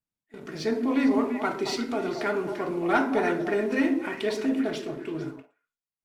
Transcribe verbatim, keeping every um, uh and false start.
El present polígon participa del cànon formulat per a emprendre aquesta infraestructura.